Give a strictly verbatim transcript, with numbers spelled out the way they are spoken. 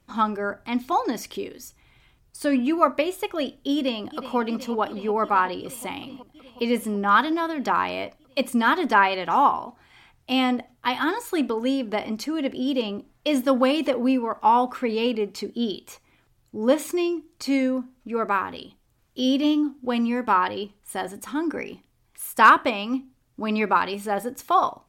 hunger, and fullness cues. So you are basically eating, eating according eating, to what eating, your body eating, is saying. It is not another diet. It's not a diet at all. And I honestly believe that intuitive eating is the way that we were all created to eat. Listening to your body. Eating when your body says it's hungry. Stopping when your body says it's full.